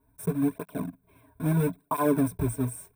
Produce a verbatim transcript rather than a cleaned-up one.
significant. We need all of those pieces